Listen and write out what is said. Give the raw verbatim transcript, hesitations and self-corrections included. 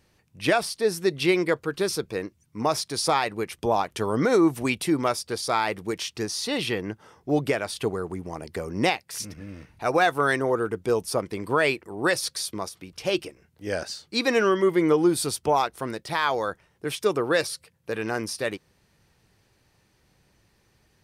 Just as the Jenga participant must decide which block to remove, we too must decide which decision will get us to where we want to go next. Mm-hmm. However, in order to build something great, risks must be taken. Yes. Even in removing the loosest block from the tower, there's still the risk that an unsteady